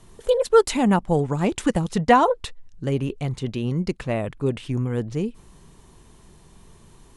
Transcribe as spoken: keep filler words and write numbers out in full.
"Things will turn up all right, without a doubt," Lady Enterdean declared good-humouredly.